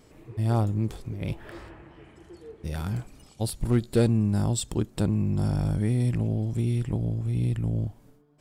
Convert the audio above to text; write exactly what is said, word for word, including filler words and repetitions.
Ja, nee. Ja. Ausbrüten, ausbrüten, äh, Velo, Velo, Velo.